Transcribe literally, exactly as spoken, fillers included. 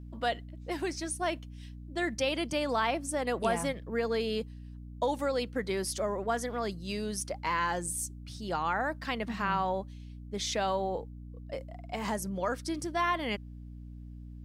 but it was just like their day-to-day lives, and it wasn't yeah. really overly produced, or it wasn't really used as P R, kind of mm-hmm. how the show has morphed into that. And it